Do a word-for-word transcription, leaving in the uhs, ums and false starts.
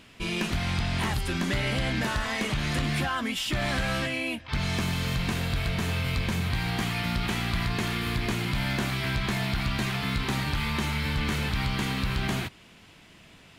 After midnight, then call me Shirley.